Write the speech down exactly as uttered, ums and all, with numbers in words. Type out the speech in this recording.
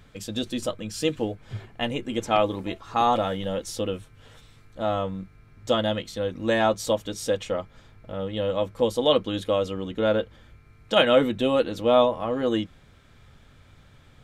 So just do something simple and hit the guitar a little bit harder. You know, it's sort of um, dynamics, you know, loud, soft, et cetera. Uh, you know, of course, a lot of blues guys are really good at it. Don't overdo it as well. I really